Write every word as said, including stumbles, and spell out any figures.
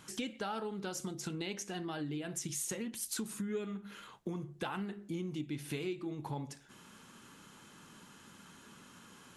Es geht darum, dass man zunächst einmal lernt, sich selbst zu führen und dann in die Befähigung kommt,